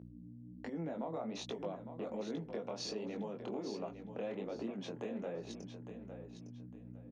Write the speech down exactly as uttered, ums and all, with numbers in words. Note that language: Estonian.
kümme magamistuba ja olümpiabasseini mõõtu ujula räägivad ilmselt enda eest.